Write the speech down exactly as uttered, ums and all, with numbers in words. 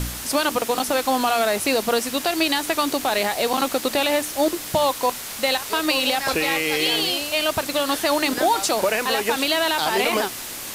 Es bueno porque uno se ve como malagradecido, pero si tú terminaste con tu pareja, es bueno que tú te alejes un poco de la familia, porque sí. aquí en lo particular no se unen mucho por ejemplo, a la yo, familia de la pareja. No me,